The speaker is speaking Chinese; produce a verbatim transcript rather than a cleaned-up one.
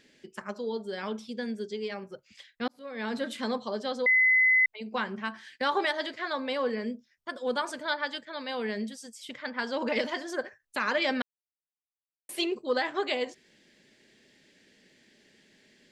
砸桌子，然后踢凳子这个样子，然后所有人然后就全都跑到教室没管他，然后后面他就看到没有人，他我当时看到他就看到没有人就是去看他之后，我感觉他就是砸的也蛮辛苦的，然后给